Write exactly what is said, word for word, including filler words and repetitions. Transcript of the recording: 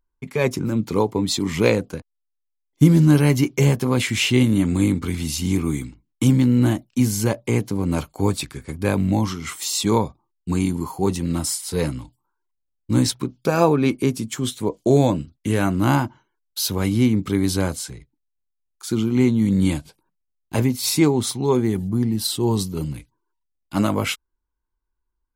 увлекательным тропам сюжета. Именно ради этого ощущения мы импровизируем. Именно из-за этого наркотика, когда можешь все, мы и выходим на сцену. Но испытал ли эти чувства он и она в своей импровизации? К сожалению, нет. А ведь все условия были созданы. Она вошла